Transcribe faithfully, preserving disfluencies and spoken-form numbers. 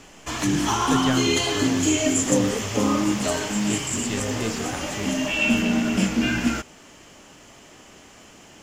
在家里的时候呢，有空的时候找一些时间练习打坐。